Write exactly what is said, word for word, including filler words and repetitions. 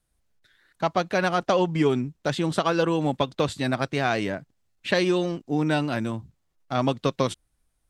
Kapag ka nakataob yun, tas yung sa kalaro mo, pag toss niya, nakatihaya, siya yung unang ano, uh, magtotoss.